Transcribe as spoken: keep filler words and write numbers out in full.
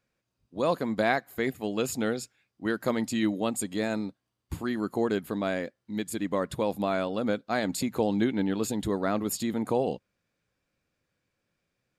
Welcome back, faithful listeners. We're coming to you once again, pre-recorded from my Mid-City Bar twelve-mile limit. I am T. Cole Newton, and you're listening to Around with Stephen Cole.